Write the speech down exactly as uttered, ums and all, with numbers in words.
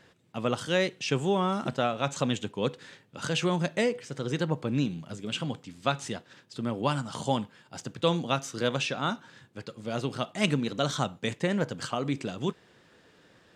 אבל אחרי שבוע אתה רץ חמש דקות, ואחרי שבוע אומרים לך, היי, קצת רזית בפנים, אז גם יש לך מוטיבציה, זאת אומרת, וואלה, נכון, אז אתה פתאום רץ רבע שעה, ואז אומרים לך, היי, גם ירדה לך הבטן, ואתה בכלל בהתלהבות,